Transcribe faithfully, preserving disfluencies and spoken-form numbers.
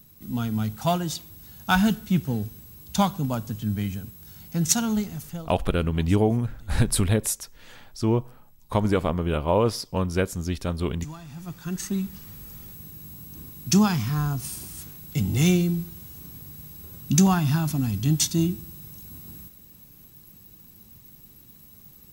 my, my college, I heard people talking about that invasion. And suddenly I felt... Auch bei der Nominierung zuletzt, so kommen sie auf einmal wieder raus und setzen sich dann so in die... Do I have a country? Do I have a name? Do I have an identity?